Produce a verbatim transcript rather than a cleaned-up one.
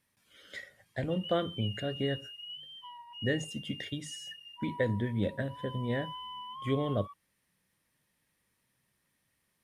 Elle entame une carrière d'institutrice, puis elle devient infirmière durant la